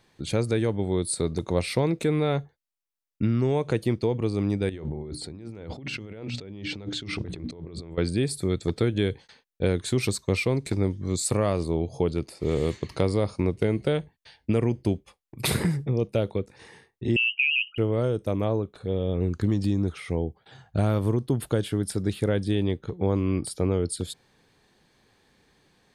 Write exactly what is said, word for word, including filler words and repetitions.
Сейчас доебываются до Квашонкина, но каким-то образом не доебываются. Не знаю, худший вариант, что они еще на Ксюшу каким-то образом воздействуют. В итоге э, Ксюша с Квашонкиным сразу уходят э, под Казаха на ТНТ, на Рутуб. Вот так вот. И открывают аналог э, комедийных шоу. А в Рутуб вкачивается до хера денег, он становится...